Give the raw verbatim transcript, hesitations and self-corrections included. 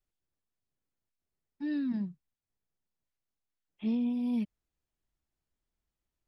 うん。へえ。